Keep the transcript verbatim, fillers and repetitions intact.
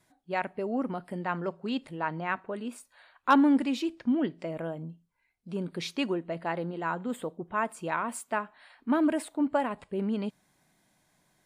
iar pe urmă, când am locuit la Neapolis, am îngrijit multe răni. Din câștigul pe care mi l-a adus ocupația asta, m-am răscumpărat pe mine